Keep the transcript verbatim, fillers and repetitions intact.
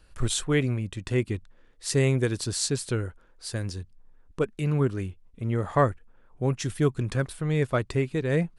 persuading me to take it, saying that it's a sister sends it. But inwardly, in your heart, won't you feel contempt for me if I take it, eh?